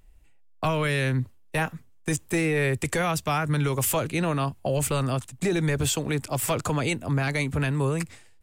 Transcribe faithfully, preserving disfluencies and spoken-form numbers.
Og øh, ja, det, det, det gør også bare, at man lukker folk ind under overfladen, og det bliver lidt mere personligt, og folk kommer ind og mærker en på en anden måde, ikke?